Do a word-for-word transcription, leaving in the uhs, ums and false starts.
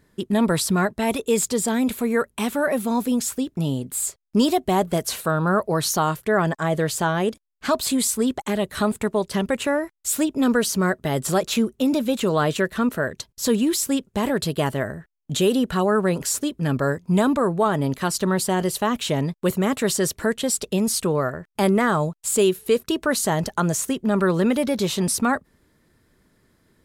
Sleep Number Smart Bed is designed for your ever-evolving sleep needs. Need a bed that's firmer or softer on either side? Helps you sleep at a comfortable temperature? Sleep Number Smart Beds let you individualize your comfort, so you sleep better together. J D Power ranks Sleep Number number one in customer satisfaction with mattresses purchased in-store. And now, save fifty percent on the Sleep Number Limited Edition Smart